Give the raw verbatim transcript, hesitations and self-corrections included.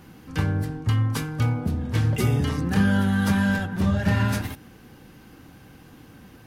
Is not what I